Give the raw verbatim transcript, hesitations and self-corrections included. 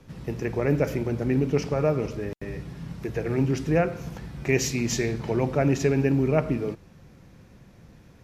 entre cuarenta y cincuenta mil metros cuadrados de, de terreno industrial que si se colocan y se venden muy rápido